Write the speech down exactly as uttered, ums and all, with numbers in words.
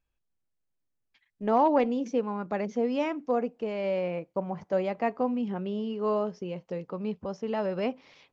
No, buenísimo, me parece bien porque como estoy acá con mis amigos y estoy con mi esposo y la bebé,